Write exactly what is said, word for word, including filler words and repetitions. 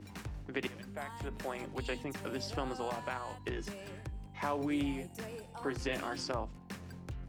video. In fact, to the point, which I think that this film is all about, is how we present ourselves.